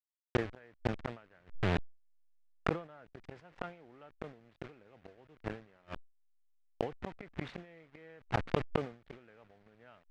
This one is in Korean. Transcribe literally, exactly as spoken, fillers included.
제사에 동참하지 않습니다. 그러나 그 제사상에 올랐던 음식을 내가 먹어도 되느냐? 어떻게 귀신에게 바쳤던 음식을 내가 먹느냐?